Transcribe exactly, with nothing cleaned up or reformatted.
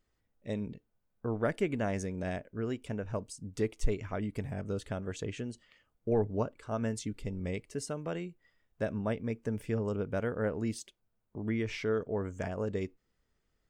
And recognizing that really kind of helps dictate how you can have those conversations or what comments you can make to somebody that might make them feel a little bit better, or at least reassure or validate